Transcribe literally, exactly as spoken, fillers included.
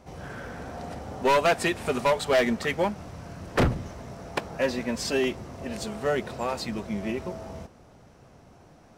Well, that's it for the Volkswagen Tiguan. As you can see, it is a very classy looking vehicle.